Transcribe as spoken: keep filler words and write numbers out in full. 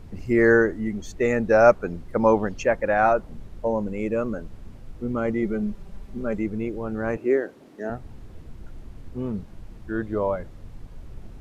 Here you can stand up and come over and check it out, and pull them and eat them, and we might even we might even eat one right here. Yeah. Mm, pure joy.